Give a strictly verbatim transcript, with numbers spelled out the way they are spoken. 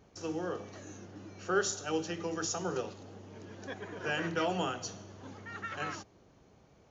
the world. First, I will take over Somerville, then Belmont, and